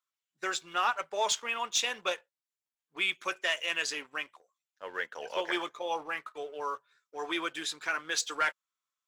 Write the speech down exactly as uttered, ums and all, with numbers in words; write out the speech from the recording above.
there's not a ball screen on chin, but we put that in as a wrinkle. A wrinkle, That's okay. what we would call a wrinkle, or or we would do some kind of misdirect